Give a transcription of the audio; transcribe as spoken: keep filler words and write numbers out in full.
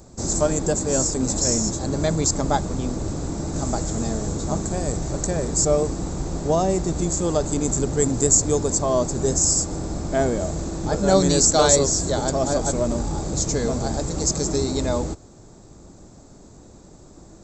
It's funny, definitely how things change. And the memories come back when you come back to an area. Okay, okay. So, why did you feel like you needed to bring this your guitar to this area? I've known I mean, these guys. Yeah, I, I, I, it's true. I, I think it's because the you know.